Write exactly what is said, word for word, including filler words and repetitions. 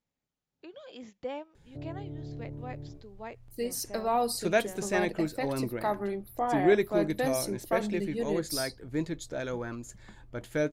You know, it's damn. You cannot use wet wipes to wipe This yourself. allows So you that's to the Santa provide Cruz O M effective Grand. covering It's a fire really for cool guitar, and advancing especially if friendly you've always units. liked vintage style O Ms, but felt